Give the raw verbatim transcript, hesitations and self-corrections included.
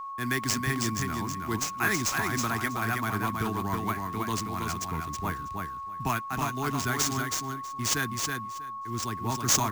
and make his and opinions, make his opinions known, known, which, which I think is fine, think but I get why that might have rubbed Bill the wrong way. Bill doesn't want to outspoken player. But I thought Lloyd was excellent. He said, he said, it was like Welker saw